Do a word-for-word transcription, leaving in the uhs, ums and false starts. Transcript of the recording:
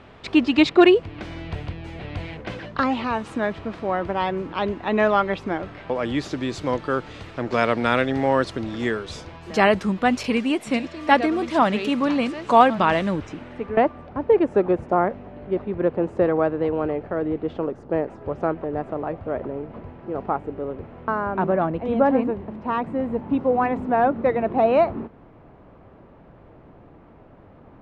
কি জিজ্ঞেস করি? I have smoked before, but I'm, I'm I no longer smoke. Well, I used to be a smoker. I'm glad I'm not anymore. It's been years. যারা ধূমপান ছেড়ে দিয়েছেন তাদের মধ্যে অনেকেই বললেন কর বাড়ানো উচিত। Cigarettes? I think it's a good start. Get people to consider whether they want to incur the additional expense for something that's a life-threatening, you know, possibility. Um, আবার অনেকেই বলেন taxes, if people want to smoke, they're going to pay it.